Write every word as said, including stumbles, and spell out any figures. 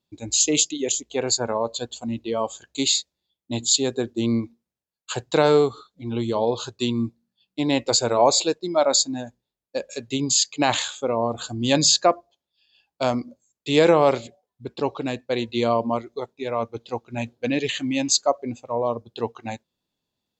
en ses die eerste keer as 'n raadslid van die D A verkies, net sedertdien getrou en lojaal gedien, nie net as 'n raadslid nie, maar as 'n 'n 'n dienskneg vir haar gemeenskap, um, deur haar betrokkenheid by die D A, maar ook deur haar betrokkenheid binne die gemeenskap en veral haar betrokkenheid